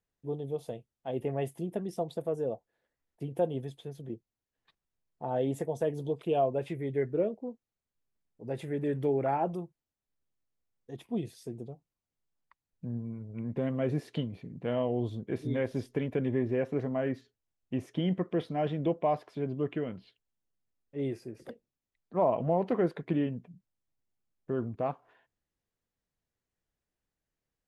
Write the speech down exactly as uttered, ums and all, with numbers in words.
Chegou no nível cem. Aí tem mais trinta missões pra você fazer lá. trinta níveis pra você subir. Aí você consegue desbloquear o Darth Vader branco, o Darth Vader dourado. É tipo isso, você entendeu? Hum, então é mais skins. Então os, esses, Isso. nesses trinta níveis extras é mais skin pro personagem do passe que você já desbloqueou antes. Isso, isso. Ó, uma outra coisa que eu queria ent- perguntar.